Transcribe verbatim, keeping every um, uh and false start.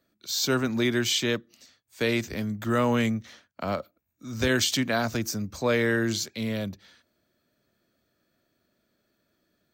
servant leadership, faith, and growing uh, their student athletes and players, and